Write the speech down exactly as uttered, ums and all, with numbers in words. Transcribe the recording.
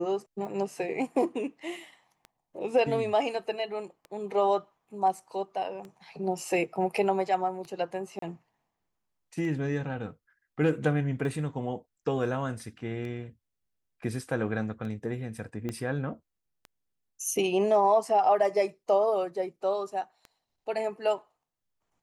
no, no sé. O sea, no me Sí. imagino tener un, un robot mascota. Ay, no sé, como que no me llama mucho la atención. Sí, es medio raro. Pero también me impresionó como todo el avance que, que se está logrando con la inteligencia artificial, ¿no? Sí, no, o sea, ahora ya hay todo, ya hay todo. O sea, por ejemplo.